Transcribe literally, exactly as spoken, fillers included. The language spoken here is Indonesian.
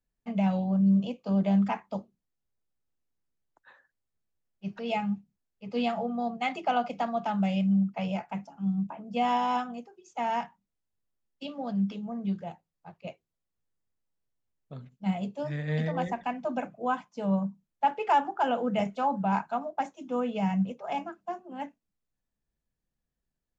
Daun itu, daun katuk. Itu yang itu yang umum. Nanti kalau kita mau tambahin kayak kacang panjang, itu bisa. Timun, timun juga pakai. Nah, itu itu masakan tuh berkuah, Jo. Tapi kamu kalau udah coba, kamu pasti doyan. Itu enak banget.